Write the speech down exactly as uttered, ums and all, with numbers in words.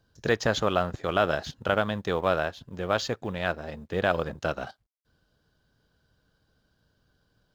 estrechas o lanceoladas, raramente ovadas, de base cuneada, entera o dentada.